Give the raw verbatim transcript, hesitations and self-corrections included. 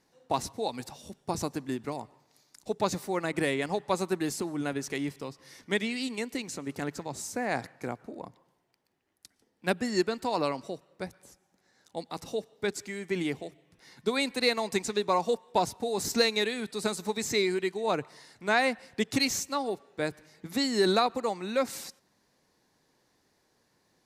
hoppas på. Men hoppas att det blir bra. Hoppas jag får den här grejen. Hoppas att det blir sol när vi ska gifta oss. Men det är ju ingenting som vi kan liksom vara säkra på. När Bibeln talar om hoppet, om att hoppets Gud vill ge hopp, då är inte det någonting som vi bara hoppas på och slänger ut och sen så får vi se hur det går. Nej, det kristna hoppet vilar på de löften